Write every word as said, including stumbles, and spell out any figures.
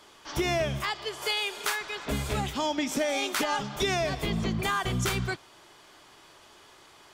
Yeah. At the same burgers where homies hang out. Yeah. Now this is not a taper.